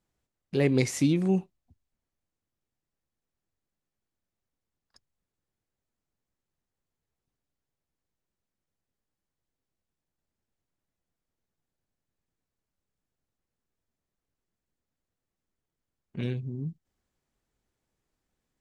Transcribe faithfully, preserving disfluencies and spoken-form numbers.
Ele é imersivo. Uhum.